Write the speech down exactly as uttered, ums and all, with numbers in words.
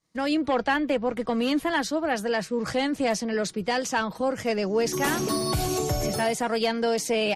No importante porque comienzan las obras de las urgencias en el Hospital San Jorge de Huesca. Se está desarrollando ese